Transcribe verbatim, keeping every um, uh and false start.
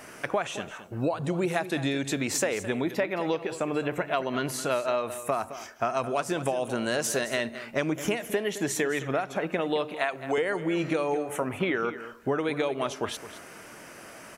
A question, what do we have to do to be saved? And we've taken a look at some of the different elements uh, of, uh, uh, of what's involved in this, and, and, and we can't finish this series without taking a look at where we go from here. Where do we go once we're saved?